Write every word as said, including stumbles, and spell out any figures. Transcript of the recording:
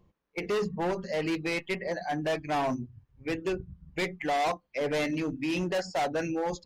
It is both elevated and underground, with Whitlock Avenue being the southernmost